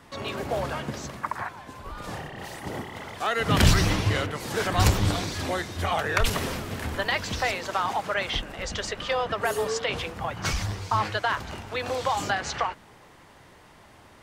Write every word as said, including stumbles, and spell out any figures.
New orders. I did not bring you here to flit about some Toydarian. The next phase of our operation is to secure the rebel staging points. After that, we move on their strong...